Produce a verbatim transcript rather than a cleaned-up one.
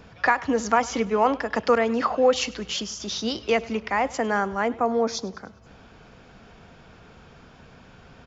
Как назвать ребенка, который не хочет учить стихи и отвлекается на онлайн-помощника?